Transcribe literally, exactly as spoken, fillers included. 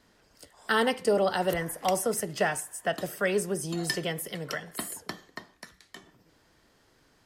Anecdotal evidence also suggests that the phrase was used against immigrants.